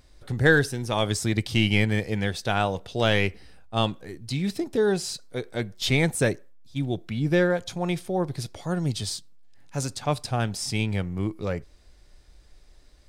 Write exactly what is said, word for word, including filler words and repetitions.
comparisons, obviously, to Keegan in, in their style of play. Um, do you think there's a, a chance that he will be there at twenty-four? Because a part of me just has a tough time seeing him move, like